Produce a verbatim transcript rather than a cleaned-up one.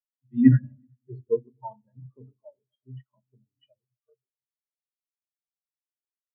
The internet is built upon many protocols which complement each other perfectly.